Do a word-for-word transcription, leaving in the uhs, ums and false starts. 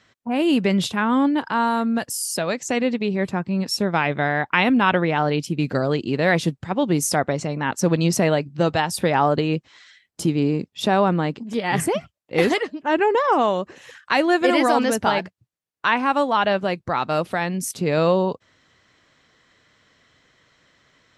Hey, Bingetown. Um, so excited to be here talking Survivor. I am not a reality T V girly either. I should probably start by saying that. So when you say like the best reality T V show, I'm like, yeah, is it? Is it? I don't know. I live in it a world with pod. like, I have a lot of like Bravo friends too.